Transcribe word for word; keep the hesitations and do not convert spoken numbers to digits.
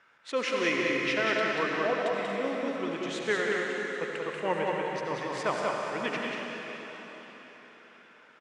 Socially, charity work ought to be filled with religious spirit, but to perform it is not itself religion.